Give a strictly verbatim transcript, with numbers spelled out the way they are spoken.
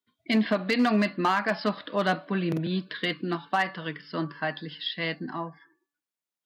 In Verbindung mit Magersucht oder Bulimie treten noch weitere gesundheitliche Schäden auf.